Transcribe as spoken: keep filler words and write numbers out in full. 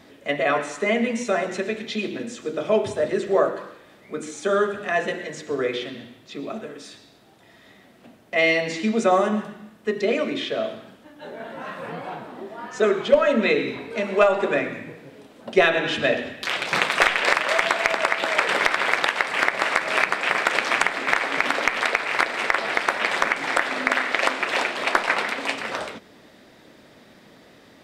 and outstanding scientific achievements with the hopes that his work would serve as an inspiration to others. And he was on The Daily Show. So join me in welcoming Gavin Schmidt.